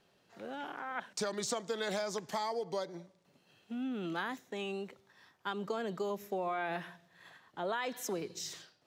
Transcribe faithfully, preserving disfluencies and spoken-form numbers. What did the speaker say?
Ah. Tell me something that has a power button. Hmm, I think I'm going to go for a light switch.